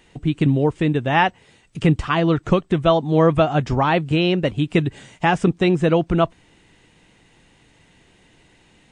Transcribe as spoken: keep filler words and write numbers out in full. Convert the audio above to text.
He can morph into that. Can Tyler Cook develop more of a, a drive game that he could have some things that open up